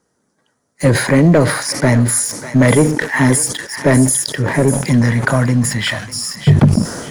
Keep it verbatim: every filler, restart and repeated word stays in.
A friend of Spence, Merrick asked Spence to help in the recording sessions.